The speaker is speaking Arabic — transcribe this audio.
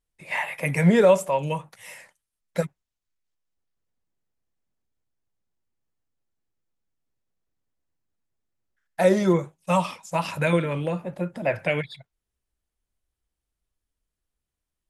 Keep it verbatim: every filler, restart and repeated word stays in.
يعني كانت جميله يا اسطى والله. طب ايوه صح صح، دولي والله، انت انت لعبتها وش.